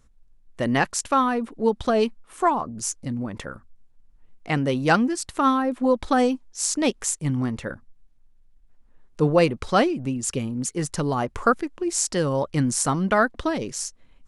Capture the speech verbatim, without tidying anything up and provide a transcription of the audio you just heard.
The next five will play frogs in winter. And the youngest five will play snakes in winter. The way to play these games is to lie perfectly still in some dark place